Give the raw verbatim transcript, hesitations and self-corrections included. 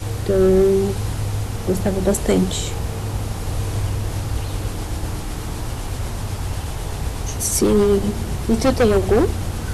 Então eu gostava bastante. Sim. E tu tem algum?